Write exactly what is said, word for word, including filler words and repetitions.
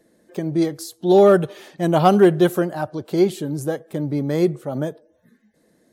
can be explored and a hundred different applications that can be made from it.